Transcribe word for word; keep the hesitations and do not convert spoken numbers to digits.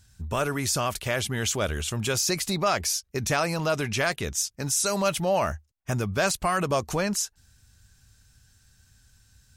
Buttery soft cashmere sweaters from just sixty bucks, Italian leather jackets, and so much more. And the best part about Quince?